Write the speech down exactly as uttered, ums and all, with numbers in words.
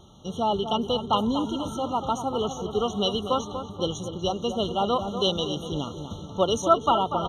de Alicante también quiere ser la casa de los futuros médicos de los estudiantes del grado de Medicina. Por eso, para